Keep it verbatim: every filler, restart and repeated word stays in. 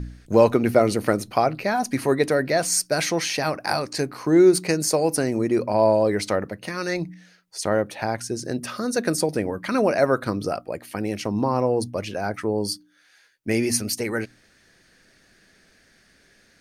Welcome to Founders and Friends podcast. Before we get to our guests, special shout out to Cruise Consulting. We do all your startup accounting, startup taxes, and tons of consulting work, kind of whatever comes up, like financial models, budget actuals, maybe some state registration.